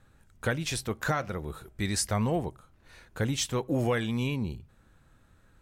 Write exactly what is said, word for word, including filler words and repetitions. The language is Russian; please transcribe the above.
количество кадровых перестановок, количество увольнений